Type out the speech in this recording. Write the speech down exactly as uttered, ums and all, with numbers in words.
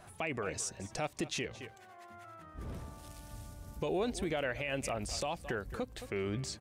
fibrous and tough to chew. But once we got our hands on softer cooked foods,